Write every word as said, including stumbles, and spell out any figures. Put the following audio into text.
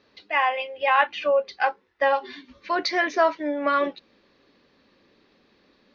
Ballinyard rode up the foothills of Mount